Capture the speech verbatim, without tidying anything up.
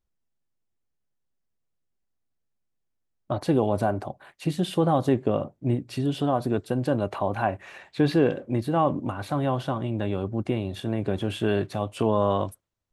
啊，这个我赞同。其实说到这个，你其实说到这个真正的淘汰，就是你知道马上要上映的有一部电影是那个，就是叫做